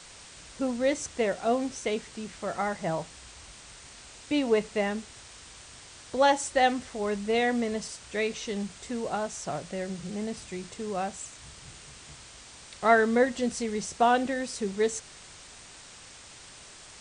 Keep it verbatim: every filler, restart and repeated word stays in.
who risk their own safety for our health. Be with them. Bless them for their ministration to us, or their ministry to us. Our emergency responders who risk